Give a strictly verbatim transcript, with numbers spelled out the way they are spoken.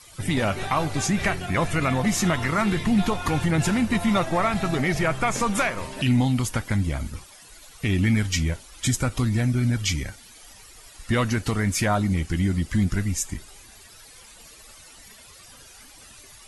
Fiat Autosica ti offre la nuovissima Grande Punto con finanziamenti fino a quarantadue mesi a tasso zero. Il mondo sta cambiando e l'energia ci sta togliendo energia. Piogge torrenziali nei periodi più imprevisti.